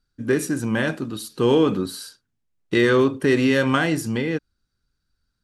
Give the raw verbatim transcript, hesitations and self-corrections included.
Desses métodos todos, eu teria mais medo